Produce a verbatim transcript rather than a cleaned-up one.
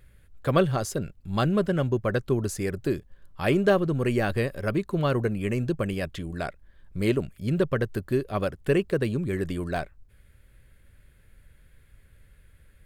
கமல்ஹாசன் மன்மதன் அம்பு படத்தோடு சேர்த்து ஐந்தாவது முறையாக ரவிக்குமாருடன் இணைந்து பணியாற்றியுள்ளார், மேலும் இந்த படத்துக்கு அவர் திரைக்கதையும் எழுதியுள்ளார்.